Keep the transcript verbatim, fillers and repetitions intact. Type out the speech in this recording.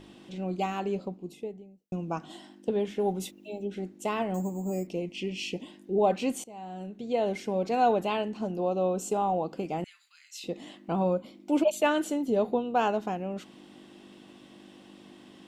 这种压力和不确定性吧，特别是我不确定就是家人会不会给支持。我之前毕业的时候，真的我家人很多都希望我可以赶紧回去，然后不说相亲结婚吧，的反正